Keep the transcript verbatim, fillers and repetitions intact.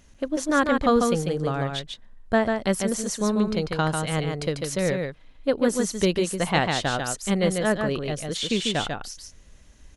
It was not imposingly large, but, as Missus Wilmington caused Annie to observe, it was as big as the hat shops and as ugly as the shoe shops.